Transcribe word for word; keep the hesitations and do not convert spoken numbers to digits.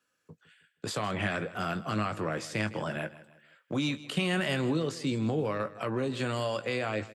The song had an unauthorized sample in it. We can and will see more original A I